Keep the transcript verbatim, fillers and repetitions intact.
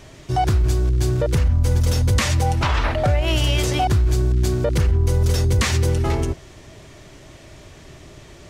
Crazy.